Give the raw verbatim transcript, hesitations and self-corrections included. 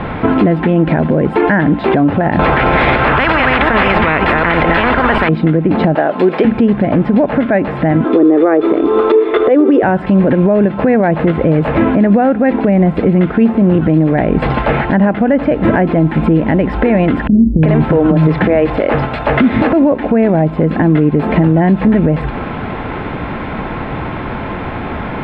Lesbian Cowboys, and John Clare. They will read from these works and in conversation with each other will dig deeper into what provokes them when they're writing. They will be asking what the role of queer writers is in a world where queerness is increasingly being erased, and how politics, identity and experience can inform what is created. But what queer writers and readers can learn from the risks